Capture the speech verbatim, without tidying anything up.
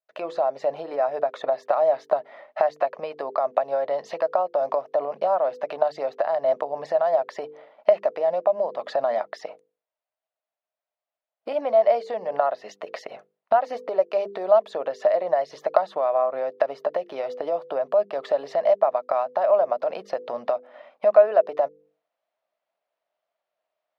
kiusaamisen hiljaa hyväksyvästä ajasta, hashtag MeToo-kampanjoiden sekä kaltoinkohtelun ja aroistakin asioista ääneen puhumisen ajaksi, ehkä pian jopa muutoksen ajaksi. Ihminen ei synny narsistiksi. Narsistille kehittyy lapsuudessa erinäisistä kasvua vaurioittavista tekijöistä johtuen poikkeuksellisen epävakaa tai olematon itsetunto, jonka ylläpitä